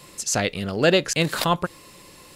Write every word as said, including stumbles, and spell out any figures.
site analytics, and comprehensive